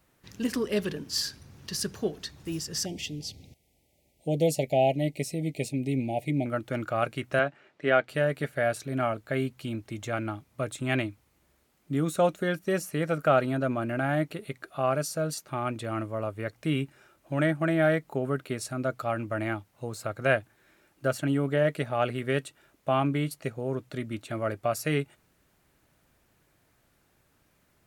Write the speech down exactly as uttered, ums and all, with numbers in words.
Little evidence to support these assumptions. ਉਧਰ ਸਰਕਾਰ ਨੇ ਕਿਸੇ ਵੀ ਕਿਸਮ ਦੀ ਮਾਫੀ ਮੰਗਣ ਤੋਂ ਇਨਕਾਰ ਕੀਤਾ ਤੇ ਆਖਿਆ ਹੈ ਕਿ ਫੈਸਲੇ ਨਾਲ ਕਈ ਕੀਮਤੀ ਜਾਨਾਂ ਬਚੀਆਂ ਨੇ। ਨਿਊ ਸਾਊਥ ਵੇਲਜ਼ ਦੇ ਸਿਹਤ ਅਧਿਕਾਰੀਆਂ ਦਾ ਮੰਨਣਾ ਹੈ ਕਿ ਇੱਕ ਆਰ ਐਸ ਐਲ ਸਥਾਨ ਜਾਣ ਵਾਲਾ ਵਿਅਕਤੀ ਹੁਣੇ-ਹੁਣੇ ਆਏ ਕੋਵਿਡ ਕੇਸਾਂ ਦਾ ਕਾਰਨ ਬਣਿਆ ਹੋ ਸਕਦਾ ਹੈ। ਦੱਸਣਯੋਗ ਹੈ ਕਿ ਹਾਲ ਹੀ ਵਿੱਚ ਪਾਮ ਬੀਚ ਤੇ ਹੋਰ ਉੱਤਰੀ ਬੀਚਾਂ ਵਾਲੇ ਪਾਸੇ